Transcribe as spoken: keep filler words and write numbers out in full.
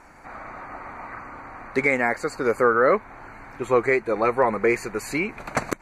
To gain access to the third row, just locate the lever on the base of the seat.